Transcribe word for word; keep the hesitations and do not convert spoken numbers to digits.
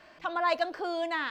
ทำอะไรกลางคืนอ่ะ